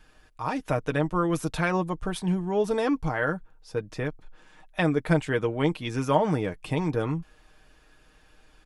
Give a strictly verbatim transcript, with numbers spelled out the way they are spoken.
"I thought that emperor was the title of a person who rules an empire," said Tip, "and the country of the Winkies is only a kingdom."